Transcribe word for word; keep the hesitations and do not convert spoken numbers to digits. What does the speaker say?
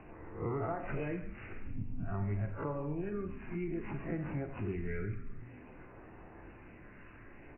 Okay. And we have got a little few bits of fencing up to do, really.